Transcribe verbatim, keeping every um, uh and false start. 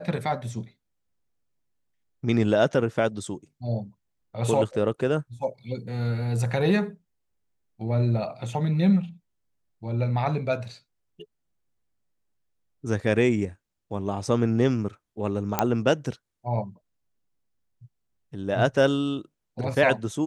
قتل رفاعة الدسوقي. مين اللي قتل رفاعي الدسوقي؟ اه قول لي عصام. اختيارات كده. عصام- آه، زكريا، ولا عصام النمر، ولا المعلم بدر؟ زكريا ولا عصام النمر ولا المعلم بدر؟ اه اللي قتل ده رفاعي صعب. الدسوقي